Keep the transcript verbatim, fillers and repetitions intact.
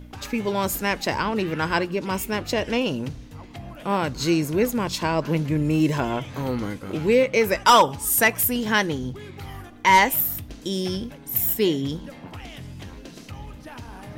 people on Snapchat. I don't even know how to get my Snapchat name. Oh, geez. Where's my child when you need her? Oh, my God. Where is it? Oh, Sexy Honey. S E C